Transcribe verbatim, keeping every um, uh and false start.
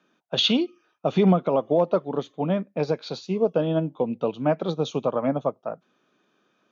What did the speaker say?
Així, afirma que la quota corresponent és excessiva tenint en compte els metres de soterrament afectats.